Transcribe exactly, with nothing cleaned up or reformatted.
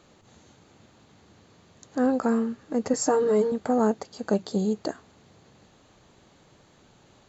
ага это самое неполадки какие то